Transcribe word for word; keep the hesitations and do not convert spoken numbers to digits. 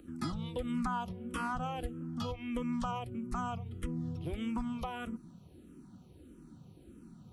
Boom, boom, bottom, bottom, boom, boom, bottom.